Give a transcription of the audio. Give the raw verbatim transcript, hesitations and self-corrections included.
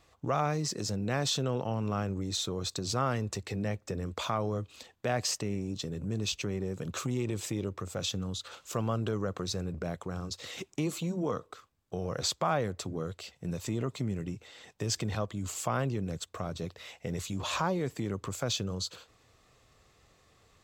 Rise is a national online resource designed to connect and empower backstage and administrative and creative theater professionals from underrepresented backgrounds. If you work or aspire to work in the theater community, this can help you find your next project. And if you hire theater professionals,